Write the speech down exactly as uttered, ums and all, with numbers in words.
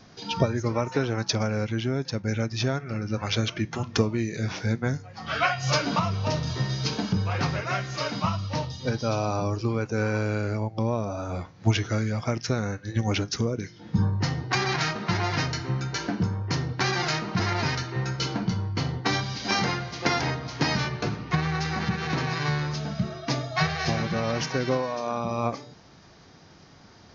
Espadiko partez, Hementxe gare berrizue, Txape irratixan, laurogeita hamazazpi puntu bi F M. Eta ordu bete egongo ba, musika jartzen inungo zentzu barik. Eta azteko ba,